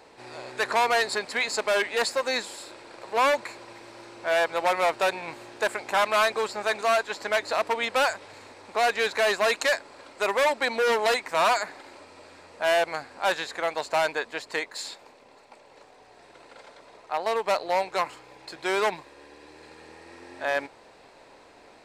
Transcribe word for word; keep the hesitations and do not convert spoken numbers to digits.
the comments and tweets about yesterday's vlog, um, the one where I've done different camera angles and things like that just to mix it up a wee bit. I'm glad you guys like it. There will be more like that. Um, as you can understand, it just takes a little bit longer to do them. Um,